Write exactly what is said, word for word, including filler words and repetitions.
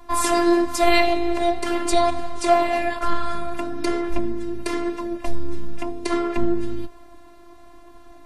to turn the projector on.